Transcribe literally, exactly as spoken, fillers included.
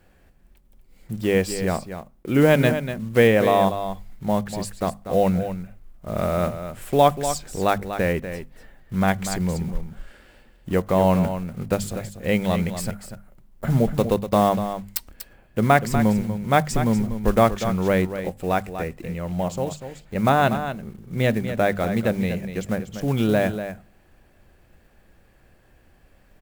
Yes, yes, ja, ja lyhenne V L A Maxista on, on uh, Flux, Flux Lactate Maximum, Maximum joka on, on tässä, tässä englanniksi, englanniksi. Mutta tota, the maximum, maximum, maximum production rate of lactate in your muscles. Ja mä en mietin tätä aikaa, että miten niin, jos me suunnilleen